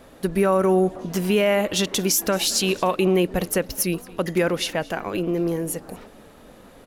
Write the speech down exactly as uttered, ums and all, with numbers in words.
odbioru, dwie rzeczywistości o innej percepcji odbioru świata, o innym języku.